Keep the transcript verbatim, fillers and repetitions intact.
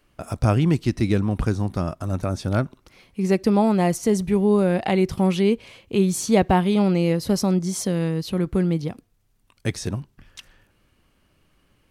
à Paris, mais qui est également présente à, à l'international. Exactement, on a seize bureaux euh, à l'étranger et ici à Paris, on est soixante-dix euh, sur le pôle média. Excellent.